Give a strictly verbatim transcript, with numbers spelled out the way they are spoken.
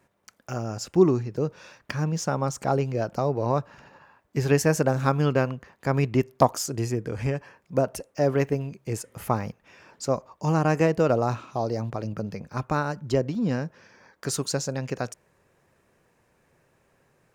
eee, sepuluh itu, kami sama sekali nggak tahu bahwa istri saya sedang hamil dan kami detox di situ ya. But everything is fine. So, olahraga itu adalah hal yang paling penting. Apa jadinya kesuksesan yang kita